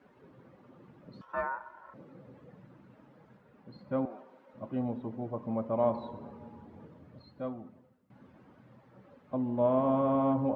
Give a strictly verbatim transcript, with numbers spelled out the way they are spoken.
استووا أقيموا صفوفكم وتراصوا استووا الله